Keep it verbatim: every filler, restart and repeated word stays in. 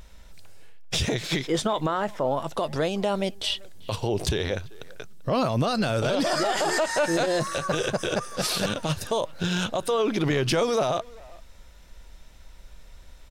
It's not my fault. I've got brain damage. Oh, dear. Right, on that note, then. I thought I thought it was going to be a joke, that.